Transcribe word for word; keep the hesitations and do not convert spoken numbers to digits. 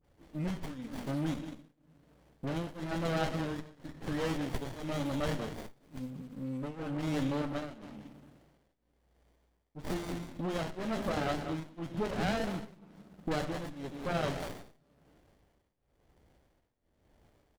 nutrient for me. The only thing I know I can create is to come on the label. More me and more mine. You see, we identify, we, we put out the identity of Christ